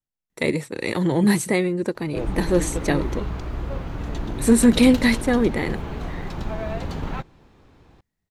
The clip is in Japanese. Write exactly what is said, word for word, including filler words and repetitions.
たいですね。あの、同じタイミングとかに出させちゃうと。そうそう、喧嘩しちゃうみたいな。